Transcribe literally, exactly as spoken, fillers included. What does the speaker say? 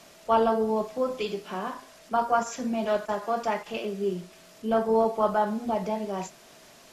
Walawo poti depa, bakwa semedota kota ke egi, logo po bamung badan gas.